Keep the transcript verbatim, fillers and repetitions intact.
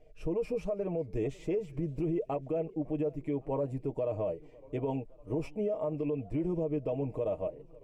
ষোলোশো সালের মধ্যে শেষ বিদ্রোহী আফগান উপজাতিকেও পরাজিত করা হয় এবং রোশনিয়া আন্দোলন দৃঢ়ভাবে দমন করা হয়।